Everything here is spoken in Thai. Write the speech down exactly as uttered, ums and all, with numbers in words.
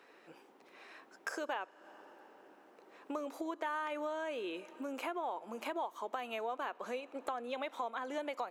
คือแบบมึงพูดได้เว้ยมึงแค่บอกมึงแค่บอกเขาไปไงว่าแบบเฮ้ยตอนนี้ยังไม่พร้อมอ่ะเลื่อนไปก่อน